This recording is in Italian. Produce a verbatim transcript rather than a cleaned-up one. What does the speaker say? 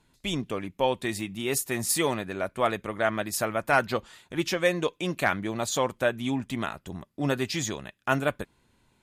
respinto l'ipotesi di estensione dell'attuale programma di salvataggio, ricevendo in cambio una sorta di ultimatum. Una decisione andrà presa.